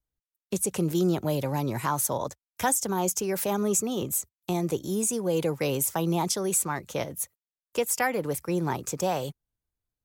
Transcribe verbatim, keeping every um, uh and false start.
It's a convenient way to run your household, customized to your family's needs, and the easy way to raise financially smart kids. Get started with Greenlight today